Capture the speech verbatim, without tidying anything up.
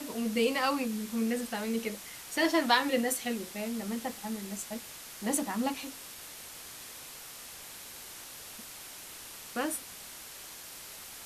ومتضايقين قوي انكم الناس بتعاملني كده، بس انا عشان بعامل الناس حلو، فاهم؟ لما انت بتعامل الناس حلو الناس هتعاملك حلو. بس